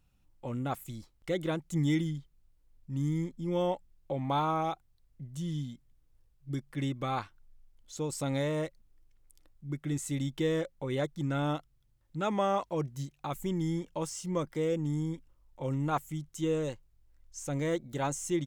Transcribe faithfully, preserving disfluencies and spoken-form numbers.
Onafi kegiran tingeli ni ingo oma di gbekleba so sange gbekle selike oyakina nama odi afini osimake ni onafi tie sange giran seli